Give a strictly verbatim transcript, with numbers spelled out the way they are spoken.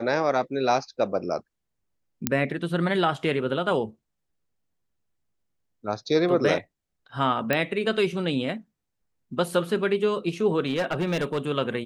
है और आपने लास्ट कब बदला था? बैटरी तो सर मैंने लास्ट ईयर ही बदला था वो। लास्ट ईयर ही तो बै बदला है? हाँ, बैटरी का तो इशू नहीं है। बस सबसे बड़ी जो इशू हो रही है अभी मेरे को जो लग रही